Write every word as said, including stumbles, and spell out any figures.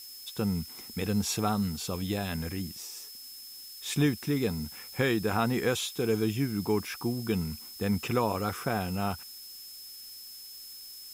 med en svans av järnris. Slutligen höjde han i öster över Djurgårdsskogen den klara stjärna